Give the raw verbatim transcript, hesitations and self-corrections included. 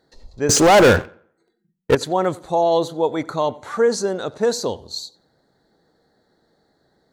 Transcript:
this letter. It's one of Paul's what we call prison epistles.